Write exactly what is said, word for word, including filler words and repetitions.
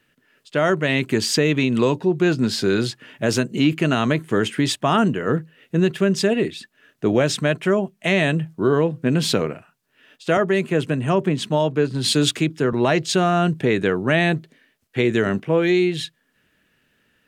Star Bank is saving local businesses as an economic first responder in the Twin Cities, the West Metro, and rural Minnesota. Star Bank has been helping small businesses keep their lights on, pay their rent, pay their employees,